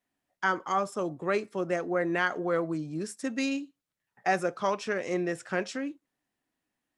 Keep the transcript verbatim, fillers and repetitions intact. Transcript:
I'm also grateful that we're not where we used to be as a culture in this country.